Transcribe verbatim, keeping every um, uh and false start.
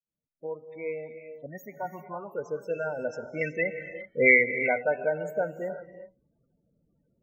porque en este caso, tú al ofrecérsela a la serpiente, eh, la ataca al instante,